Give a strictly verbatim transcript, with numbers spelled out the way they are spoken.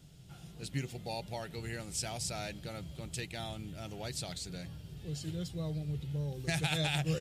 this beautiful ballpark over here on the south side. Going to going to take on uh, the White Sox today. Well, see, that's why I went with the ball.